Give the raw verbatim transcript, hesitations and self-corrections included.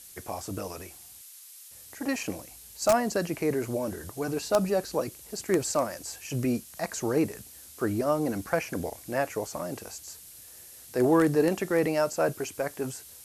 a possibility. Traditionally, science educators wondered whether subjects like history of science should be X-rated for young and impressionable natural scientists. They worried that integrating outside perspectives